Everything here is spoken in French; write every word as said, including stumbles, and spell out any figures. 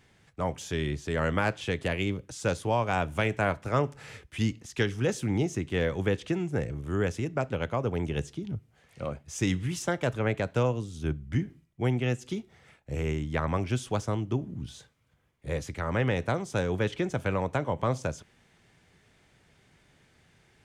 Donc, c'est, c'est un match qui arrive ce soir à vingt heures trente. Puis, ce que je voulais souligner, c'est que Ovechkin veut essayer de battre le record de Wayne Gretzky. Là. Ouais. C'est huit cent quatre-vingt-quatorze buts, Wayne Gretzky. Et il en manque juste soixante-douze. Et c'est quand même intense. Ovechkin, ça fait longtemps qu'on pense que ça